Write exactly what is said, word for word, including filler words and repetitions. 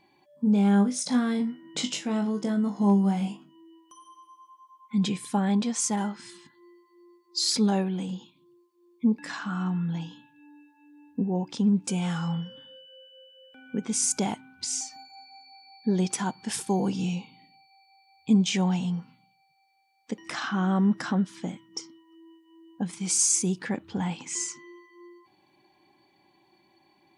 Now it's time to travel down the hallway, and you find yourself slowly and calmly walking down with the steps lit up before you, enjoying the calm comfort of this secret place.